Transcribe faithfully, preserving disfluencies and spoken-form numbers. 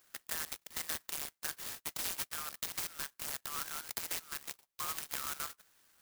pitää sitten lisätä, että mitä on enemmän tietoa, on enemmän niin kuin paljon